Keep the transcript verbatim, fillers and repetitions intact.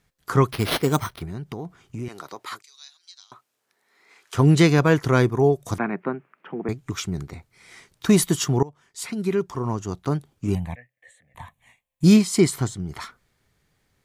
그렇게 시대가 바뀌면 또 유행가도 바뀌어가야 합니다. 경제개발 드라이브로 고단했던 천구백육십 년대 트위스트 춤으로 생기를 불어넣어 주었던 유행가를 듣습니다. 이 시스터즈입니다.